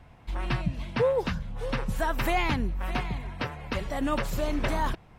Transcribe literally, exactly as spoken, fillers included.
Woo! Sa Van. Benta nokufenda.